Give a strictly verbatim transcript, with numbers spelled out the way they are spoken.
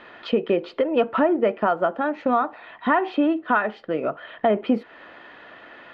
geçtim. Yapay zeka zaten şu an her şeyi karşılıyor. Hani pis